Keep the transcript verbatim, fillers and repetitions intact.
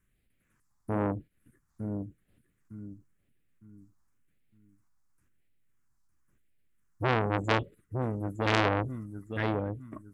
مم. مم. مم. مم. مم. بالظبط. مم. بالظبط. مم. بالظبط. ايوه.